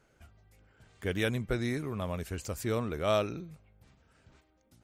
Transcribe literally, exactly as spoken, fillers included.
Querían impedir una manifestación legal